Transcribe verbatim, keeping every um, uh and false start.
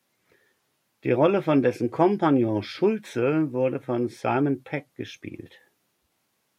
Die Rolle von dessen Kompagnon Schulze wurde von Simon Pegg gespielt.